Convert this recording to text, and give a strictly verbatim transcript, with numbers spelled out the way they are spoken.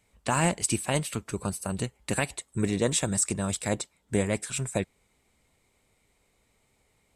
Daher ist die Feinstrukturkonstante direkt und mit identischer Messgenauigkeit mit der elektrischen Feld